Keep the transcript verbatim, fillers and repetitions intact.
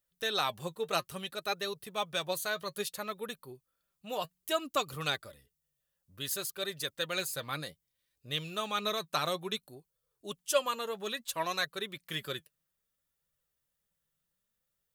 ଏତେ ଲାଭକୁ ପ୍ରାଥମିକତା ଦେଉଥିବା ବ୍ୟବସାୟ ପ୍ରତିଷ୍ଠାନଗୁଡ଼ିକୁ ମୁଁ ଅତ୍ୟନ୍ତ ଘୃଣା କରେ, ବିଶେଷ କରି ଯେତେବେଳେ ସେମାନେ ନିମ୍ନ ମାନର ତାରଗୁଡ଼ିକୁ ଉଚ୍ଚ ମାନର ବୋଲି ଛଳନା କରି ବିକ୍ରି କରି